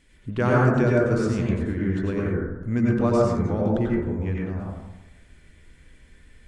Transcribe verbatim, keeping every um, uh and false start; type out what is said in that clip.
He died the death of a saint two years later, amid the blessings of all the people whom he had known.